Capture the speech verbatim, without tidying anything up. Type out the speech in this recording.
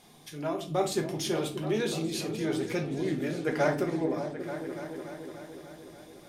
van ser potser les primeres iniciatives d'aquest moviment de caràcter global.